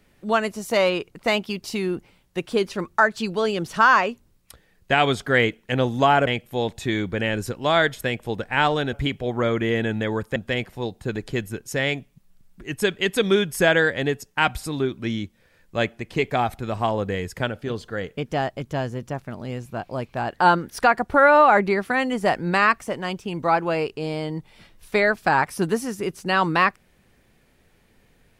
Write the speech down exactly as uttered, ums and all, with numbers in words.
Wanted to say thank you to the kids from Archie Williams High. That was great. And a lot of thankful to Bananas at Large, thankful to Alan, and people wrote in and they were th- thankful to the kids that sang. It's a it's a mood setter, and it's absolutely like the kickoff to the holidays. Kind of feels great. It does. It does. It definitely is that like that. Um, Scott Capurro, our dear friend, is at Max at nineteen Broadway in Fairfax. So this is it's now Max